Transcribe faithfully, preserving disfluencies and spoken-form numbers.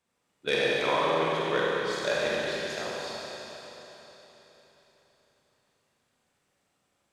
They had gone away to breakfast at Henderson's house.